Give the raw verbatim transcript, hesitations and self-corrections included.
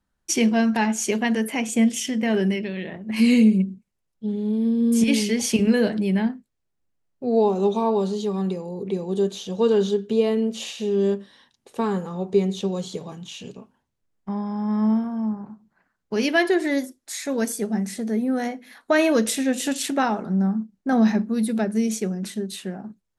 喜欢把喜欢的菜先吃掉的那种人，及时嗯，行乐。你呢？我的话，我是喜欢留留着吃，或者是边吃饭，然后边吃我喜欢吃的。哦，我一般就是吃我喜欢吃的，因为万一我吃着吃吃饱了呢，那我还不如就把自己喜欢吃的吃了。